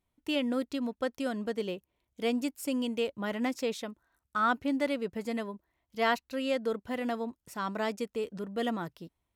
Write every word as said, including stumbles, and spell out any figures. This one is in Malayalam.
ആയിരത്തിഎണ്ണൂറ്റിമുപ്പത്തിയൊൻപതിലെ രഞ്ജിത് സിങ്ങിന്റെ മരണശേഷം ആഭ്യന്തര വിഭജനവും രാഷ്ട്രീയ ദുർഭരണവും സാമ്രാജ്യത്തെ ദുർബലമാക്കി.